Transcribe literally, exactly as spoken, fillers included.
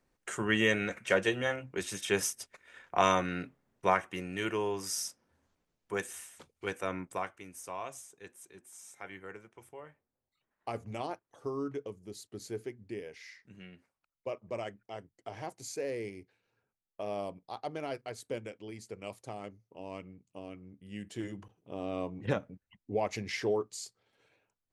Korean jjajangmyeon, which is just um black bean noodles with with um black bean sauce. It's it's have you heard of it before? I've not heard of the specific dish, Hmm. but but I I, I have to say, um, I, I mean, I, I spend at least enough time on on YouTube, um, Yeah. watching shorts.